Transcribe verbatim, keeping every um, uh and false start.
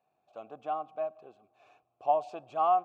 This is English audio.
unto John's baptism. Paul said, John